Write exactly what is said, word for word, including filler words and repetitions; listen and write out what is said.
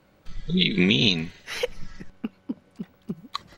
What do you mean?